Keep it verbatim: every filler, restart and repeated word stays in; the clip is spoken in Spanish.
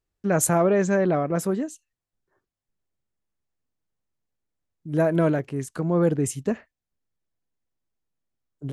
La sabra esa de lavar las ollas. La, no, la que es como verdecita.